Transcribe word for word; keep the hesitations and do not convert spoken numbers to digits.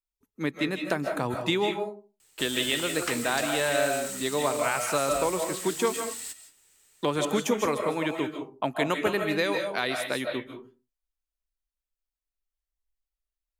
me tiene tan cautivo que Leyendas Legendarias, Diego Barraza, todos los que escucho, los escucho pero los pongo en YouTube. Aunque no pelee el video, ahí está YouTube.